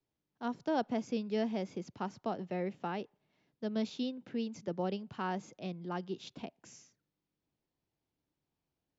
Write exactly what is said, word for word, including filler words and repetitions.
after a passenger has his passport verified the machine prints the boarding pass and luggage tags